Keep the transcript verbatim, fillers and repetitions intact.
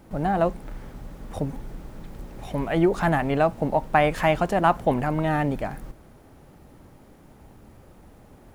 หัวหน้าแล้วผมผมอายุขนาดนี้แล้วผมออกไปใครเขาจะรับผมทำงานอีกอะ